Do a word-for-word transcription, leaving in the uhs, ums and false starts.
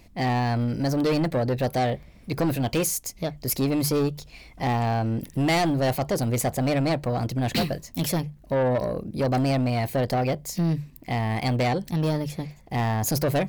Um, men som du är inne på, du pratar, du kommer från artist, ja. Du skriver musik, um, men vad jag fattar som vill satsa mer och mer på entreprenörskapet. Exakt. Och jobba mer med företaget, mm. uh, N B L. N B L, exakt. Uh, som står för?